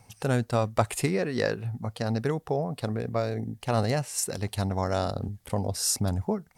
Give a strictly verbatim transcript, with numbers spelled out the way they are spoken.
av bakterier, vad kan det bero på? Kan det vara kanadagäss eller kan det vara från oss människor?